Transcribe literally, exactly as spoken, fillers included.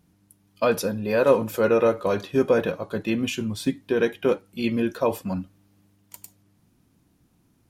Als ein Lehrer und Förderer galt hierbei der akademische Musikdirektor Emil Kaufmann.